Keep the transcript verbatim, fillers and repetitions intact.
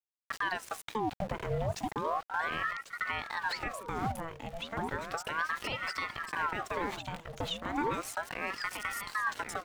Das Kind beendet und das Kind das Schwanger ist, das